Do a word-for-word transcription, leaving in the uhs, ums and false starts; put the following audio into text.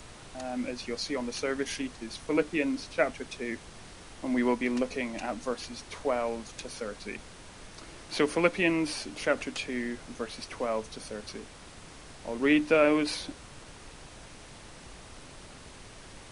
um, as you'll see on the service sheet, is Philippians chapter two, and we will be looking at verses twelve to thirty. So Philippians chapter two, verses twelve to thirty. I'll read those.